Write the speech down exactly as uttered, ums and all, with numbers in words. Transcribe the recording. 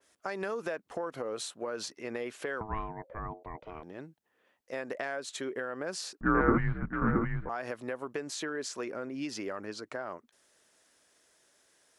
I know that Porthos was in a fair opinion, and as to Aramis, I have never been seriously uneasy on his account.